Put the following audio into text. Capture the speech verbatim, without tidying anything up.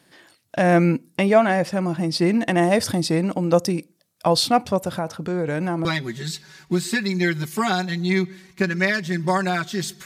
Um, en Jona heeft helemaal geen zin. En hij heeft geen zin omdat hij al snapt wat er gaat gebeuren. Namelijk... Languages was sitting near the front and you can imagine Barnabas just